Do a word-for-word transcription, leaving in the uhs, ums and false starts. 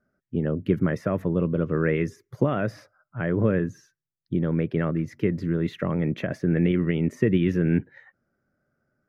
you know, give myself a little bit of a raise. Plus, I was, you know, making all these kids really strong in chess in the neighboring cities. And